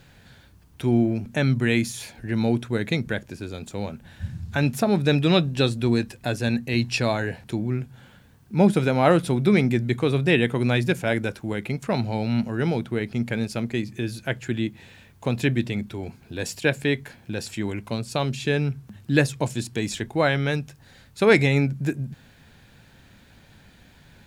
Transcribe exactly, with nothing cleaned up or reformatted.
to embrace remote working practices and so on. And some of them do not just do it as an H R tool. Most of them are also doing it because of they recognize the fact that working from home or remote working can in some cases is actually contributing to less traffic, less fuel consumption, less office space requirement. So again, the,